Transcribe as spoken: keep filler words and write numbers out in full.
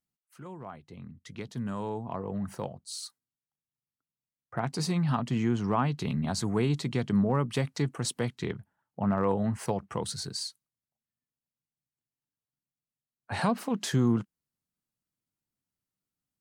Flow writing to get to know our own thoughts. Practicing how to use writing as a way to get a more objective perspective on our own thought processes. A helpful tool